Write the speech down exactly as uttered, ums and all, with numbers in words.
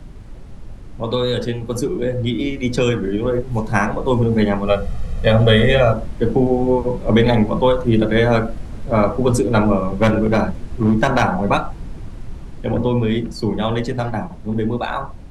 Bọn tôi ở trên quân sự ấy, nghĩ đi chơi bởi vì lúc đấy một tháng bọn tôi mới được về nhà một lần. Thì hôm đấy ờ, cái khu ở bên ngành bọn tôi thì là cái ờ, ờ, khu quân sự nằm ở gần với cả núi Tam Đảo ngoài Bắc. Thì bọn tôi mới rủ nhau lên trên Tam Đảo lúc đấy mưa bão.